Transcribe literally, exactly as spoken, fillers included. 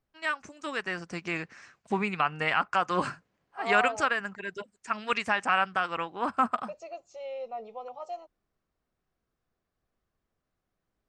식량 풍족에 대해서 되게 고민이 많네. 아까도 아, 여름철에는 그래도 작물이 잘 자란다 그러고. 그치, 그치. 난 이번에 화재는